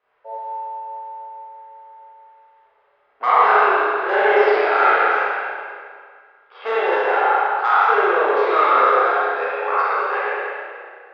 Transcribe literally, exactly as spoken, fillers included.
危険ですから、アクセルの内側の路肩付近でお待ちください。